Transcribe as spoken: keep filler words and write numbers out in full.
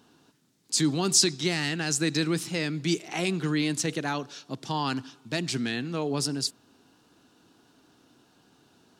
to once again, as they did with him, be angry and take it out upon Benjamin, though it wasn't his